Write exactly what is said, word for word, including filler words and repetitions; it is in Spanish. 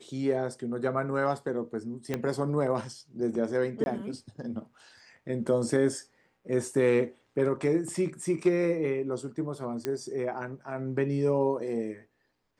tecnologías que uno llama nuevas, pero pues siempre son nuevas desde hace veinte uh-huh. años, ¿no? Entonces, este, pero que sí, sí que eh, los últimos avances eh, han, han venido eh,